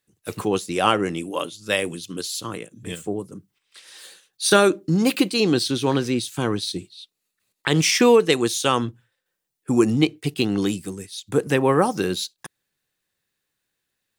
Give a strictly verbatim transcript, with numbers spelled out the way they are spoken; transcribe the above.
Of course, the irony was there was Messiah before yeah. them. So Nicodemus was one of these Pharisees. And sure, there were some who were nitpicking legalists, but there were others.